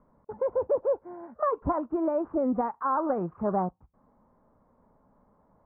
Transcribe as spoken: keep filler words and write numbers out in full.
My calculations are always correct.